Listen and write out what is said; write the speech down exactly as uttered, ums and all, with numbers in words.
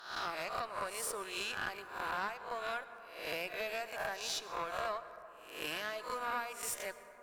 हांवें कंपनी सोडली आनी पुराय पंगड वेगवेगळ्या दिकांनी शिंपडलो हें आयकून वायट दिसलें.